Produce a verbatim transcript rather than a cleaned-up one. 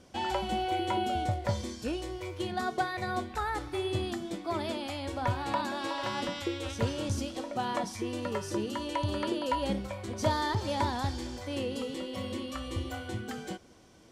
Sisir Jayanti.